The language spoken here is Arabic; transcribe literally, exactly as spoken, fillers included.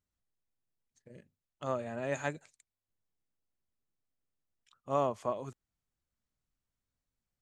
اه يعني اي حاجه. اه ف